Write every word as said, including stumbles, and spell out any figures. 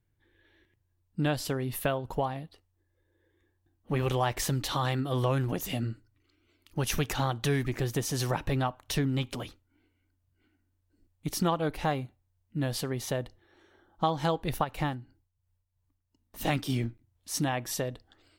Nursery fell quiet. We would like some time alone with him, which we can't do because this is wrapping up too neatly. It's not okay, Nursery said. I'll help if I can. Thank you, Snag said.